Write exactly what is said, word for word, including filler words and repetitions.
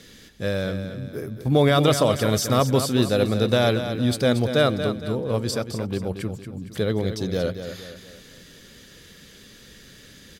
Eh, på många andra saker, han är snabb och så vidare, men det där, just en mot en, då, då har vi sett honom bli bortgjord flera gånger tidigare.